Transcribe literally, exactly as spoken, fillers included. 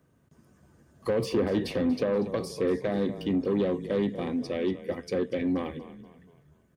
嗰次喺長洲北社街見到有雞蛋仔格仔餅賣